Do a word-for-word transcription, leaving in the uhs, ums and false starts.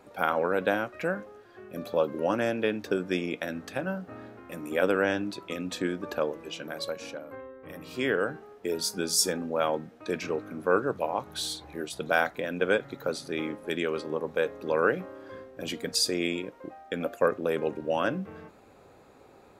power adapter and plug one end into the antenna and the other end into the television as I showed. And here is the Zinwell digital converter box. Here's the back end of it because the video is a little bit blurry. As you can see in the part labeled one,